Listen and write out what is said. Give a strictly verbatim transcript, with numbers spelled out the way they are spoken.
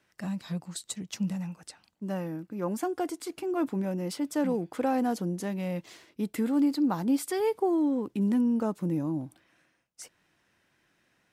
결국 수출을 중단한 거죠. 네, 그 영상까지 찍힌 걸 보면은 실제로 음. 우크라이나 전쟁에 이 드론이 좀 많이 쓰이고 있는가 보네요.